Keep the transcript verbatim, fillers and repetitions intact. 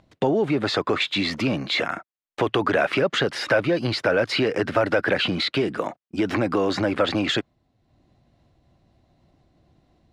w połowie wysokości zdjęcia. Fotografia przedstawia instalację Edwarda Krasińskiego, jednego z najważniejszych